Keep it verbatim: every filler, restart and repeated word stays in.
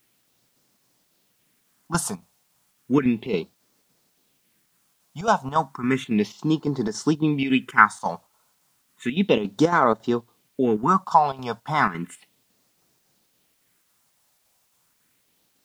Listen, wooden pig. You have no permission to sneak into the Sleeping Beauty castle, so you better get out of here or we're calling your parents.